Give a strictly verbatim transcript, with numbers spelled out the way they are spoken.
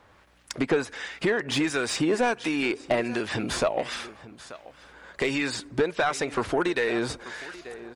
Because here Jesus, he is at the end of himself. Okay, he's been fasting for forty days.